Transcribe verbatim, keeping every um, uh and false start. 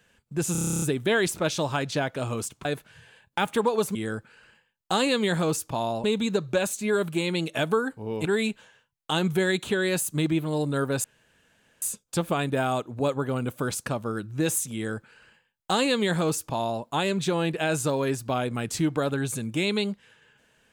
This is a very special Hijack a Host five. After what was year, I am your host, Paul. Maybe the best year of gaming ever. Whoa. I'm very curious, maybe even a little nervous to find out what we're going to first cover this year. I am your host, Paul. I am joined, as always, by my two brothers in gaming.